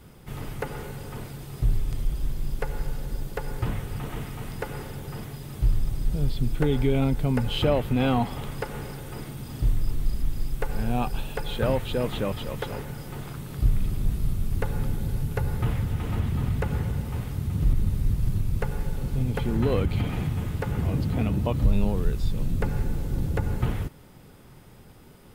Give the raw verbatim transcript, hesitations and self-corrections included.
That's some pretty good oncoming shelf now. Yeah, shelf, shelf, shelf, shelf, shelf. And if you look, oh, it's kind of buckling over it, so.